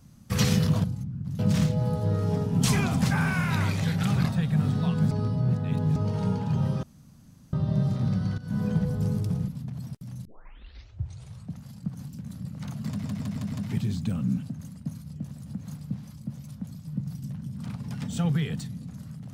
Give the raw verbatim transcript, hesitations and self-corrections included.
It is done. So be it.